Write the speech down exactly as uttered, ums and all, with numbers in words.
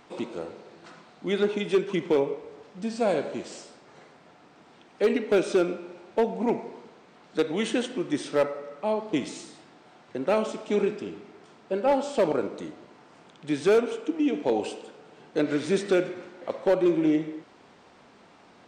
Speaker, we Rohingya people desire peace. Any person or group that wishes to disrupt our peace and our security and our sovereignty deserves to be opposed and resisted accordingly